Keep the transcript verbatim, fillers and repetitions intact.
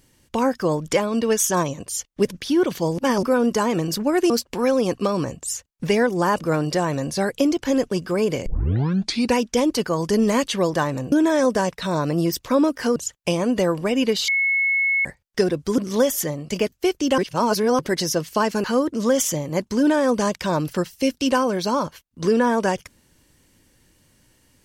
Sparkle down to a science with beautiful lab-grown diamonds worthy of the most brilliant moments. Their lab-grown diamonds are independently graded, warranted identical to natural diamonds. Blue Nile dot com and use promo codes, and they're ready to share. Go to Blue Listen to get fifty dollars off your purchase of five hundred dollars. Code LISTEN at Blue Nile dot com for fifty dollars off. Blue Nile dot com.